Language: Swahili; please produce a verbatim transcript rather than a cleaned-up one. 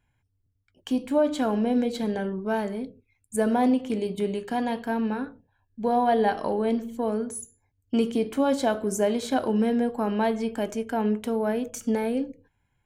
Kituo cha umeme cha Naluvale zamani kilijulikana kama Bwawa la Owen Falls ni kituo cha kuzalisha umeme kwa maji katika mto White Nile